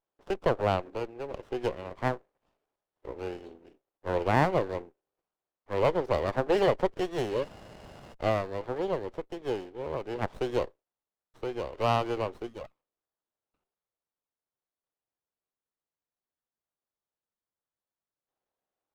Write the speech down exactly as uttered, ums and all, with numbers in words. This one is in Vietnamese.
tiếp tục làm bên cái mảng xây dựng là không. Bởi vì hồi đó mà mình hồi đó thực sự là không biết là thích cái gì á, à, mình không biết là mình thích cái gì, nếu mà đi học xây dựng, xây dựng ra đi làm xây dựng.